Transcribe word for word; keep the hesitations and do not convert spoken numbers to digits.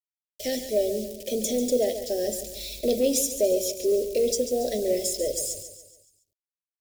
Catherine, contented at first, in a brief space grew irritable and restless.